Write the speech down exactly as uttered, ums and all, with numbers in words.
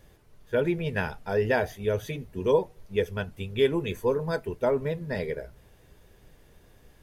S'eliminà el llaç i el cinturó i es mantingué l'uniforme totalment negre.